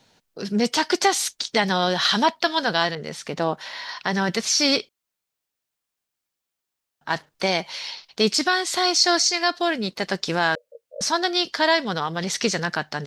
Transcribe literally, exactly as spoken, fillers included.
めちゃくちゃ好き、あの、ハマったものがあるんですけど、あの、私、あって、で、一番最初シンガポールに行った時は、そんなに辛いものあまり好きじゃなかったん